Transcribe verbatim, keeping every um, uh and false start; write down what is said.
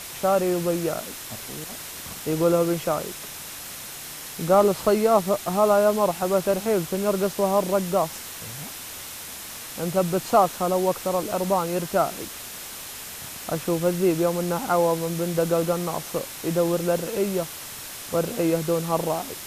شاري وبياي يقول ابن شايق. قال الصياف هلا يا مرحبا ترحيب تنرقص وهالرقاص انت بتساسها لو اكثر العربان يرتاعق. اشوف الذيب يوم انه حوى من بندق القناص يدور للرعيه والرعيه دونها الراعي.